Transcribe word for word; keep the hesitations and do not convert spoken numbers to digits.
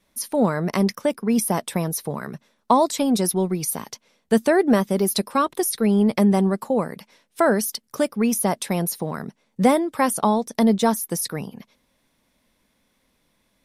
Transform and click Reset Transform. All changes will reset. The third method is to crop the screen and then record. First, click Reset Transform. Then press Alt and adjust the screen.